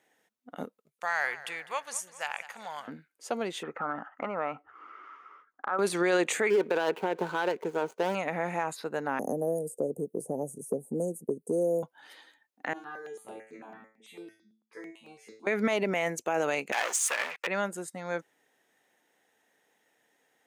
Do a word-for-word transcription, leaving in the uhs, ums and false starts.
Uh, bro, dude, what was that? Come on. Somebody should have come out. Anyway, I was really triggered, but I tried to hide it because I was staying at her house for the night. And I don't stay at people's houses, so for me it's a big deal. And I was like, you know, she was drinking. We've made amends, by the way, guys. So if anyone's listening, we've